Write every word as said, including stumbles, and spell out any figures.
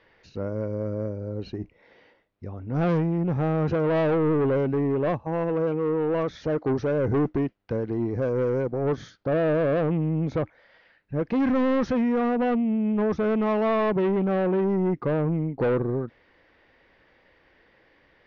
Ja näinhän se lauleli Lahdella, kun se hypitteli hevostansa. Se kirosi ja vannosen alavina liikan kor.